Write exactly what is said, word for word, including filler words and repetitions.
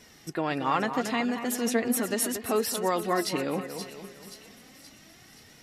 going on at the time that this was written. So this is post-World War Two.